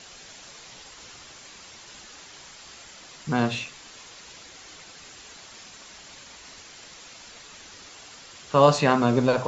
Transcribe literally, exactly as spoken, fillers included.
ماشي. خلاص يا عم هجيب لك